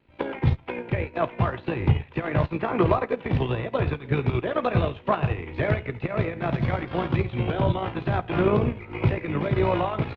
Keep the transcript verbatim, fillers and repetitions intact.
K F R C, Terry Nelson, talking to a lot of good people today. Everybody's in a good mood. Everybody loves Fridays. Eric and Terry heading out to Carty Point Beach in Belmont this afternoon, taking the radio along.